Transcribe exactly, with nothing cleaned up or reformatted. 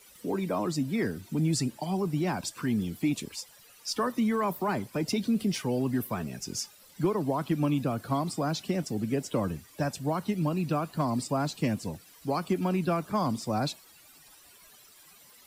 forty dollars a year when using all of the app's premium features. Start the year off right by taking control of your finances. Go to rocketmoney.com slash cancel to get started. That's rocketmoney.com slash cancel. rocketmoney.com slash